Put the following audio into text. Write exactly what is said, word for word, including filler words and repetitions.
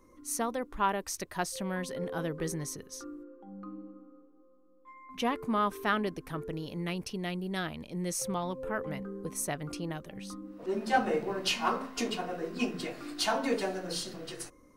sell their products to customers and other businesses. Jack Ma founded the company in nineteen ninety-nine in this small apartment with seventeen others.